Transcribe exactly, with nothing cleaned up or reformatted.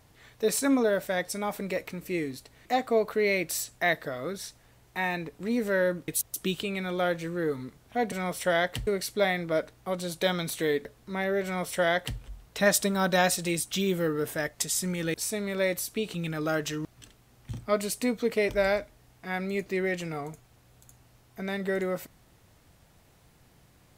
They're similar effects and often get confused. Echo creates echoes, and reverb, it's speaking in a larger room. Originals track to explain, but I'll just demonstrate. My originals track, testing Audacity's G-verb effect to simulate simulate speaking in a larger room. I'll just duplicate that and mute the original, and then go to a